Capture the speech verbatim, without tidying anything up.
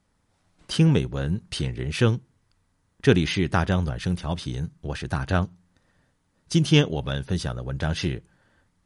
听美文，品人生。这里是大张暖声调频，我是大张。今天我们分享的文章是